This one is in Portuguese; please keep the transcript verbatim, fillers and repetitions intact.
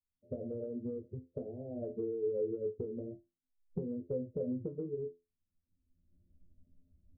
tá morando em outro estado, e aí eu tenho uma, tenho uma condição muito bonita.